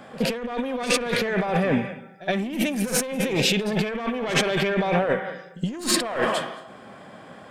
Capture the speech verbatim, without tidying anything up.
You care about me, why should I care about him? And he thinks the same thing. She doesn't care about me, why should I care about her? You start.